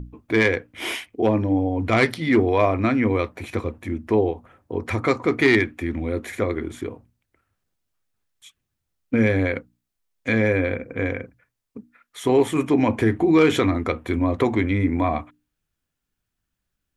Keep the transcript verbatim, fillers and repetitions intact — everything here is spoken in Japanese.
で、あの、大企業は何をやってきたかっていうと、多角化経営っていうのをやってきたわけですよ。ええええええそうすると、まあ、鉄鋼会社なんかっていうのは特に、まあ、